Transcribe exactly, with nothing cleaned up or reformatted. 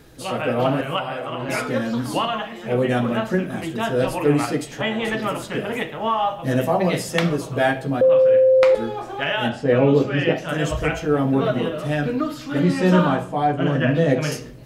So I've got all my five stems all the way down to my print master. So that's thirty-six tracks. And if I want to send this back to my and say, oh look, he's got finished picture, I'm working with a temp, let me send him my five one mix.